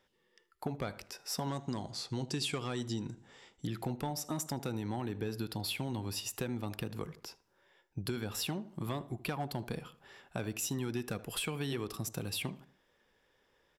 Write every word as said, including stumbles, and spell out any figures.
Compact, sans maintenance, monté sur ride-in, il compense instantanément les baisses de tension dans vos systèmes vingt-quatre volts. Deux versions, vingt ou quarante ampères, avec signaux d'état pour surveiller votre installation,